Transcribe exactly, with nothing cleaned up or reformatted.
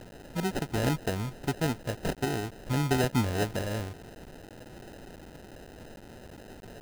What is it, Lonesome? Different sets of rules. Number eleven over there.